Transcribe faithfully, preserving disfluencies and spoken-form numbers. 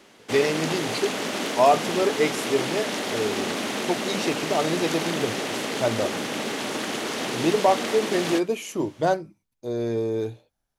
deneyimlediğim için artıları eksilerini e, çok iyi şekilde analiz edebildim kendi adıma. Benim baktığım pencerede şu. Ben e,